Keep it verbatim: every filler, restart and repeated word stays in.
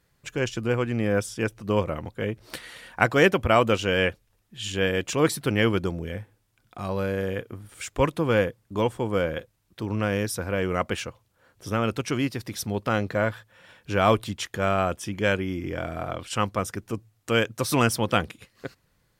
Počkaj, ešte dve hodiny, ja, ja to dohrám, okej? Okay? Ako je to pravda, že, že človek si to neuvedomuje, ale športové golfové turnaje sa hrajú na pešo. To znamená, to, čo vidíte v tých smotánkach, že autička, cigary a šampanské, to, to, je, to sú len smotánky.